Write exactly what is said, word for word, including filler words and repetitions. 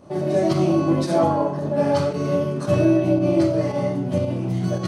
They would talk about it, including you and me.